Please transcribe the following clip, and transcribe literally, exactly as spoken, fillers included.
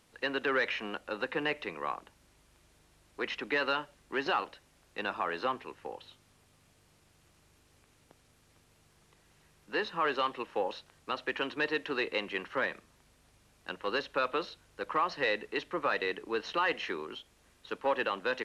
in the direction of the connecting rod, which together result in a horizontal force. This horizontal force must be transmitted to the engine frame, and for this purpose the crosshead is provided with slide shoes supported on vertical